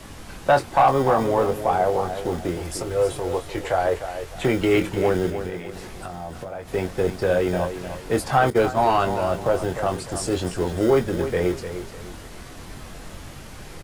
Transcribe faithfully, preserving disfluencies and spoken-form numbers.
That's probably where more of the fireworks will be. Some of the others will look to try to engage more in the debate. Uh, but I think that, uh, you know, as time goes on, uh, President Trump's decision to avoid the debate